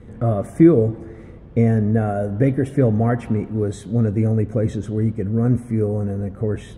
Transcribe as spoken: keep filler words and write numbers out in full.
uh, fuel. And uh, Bakersfield March Meet was one of the only places where you could run fuel, and then of course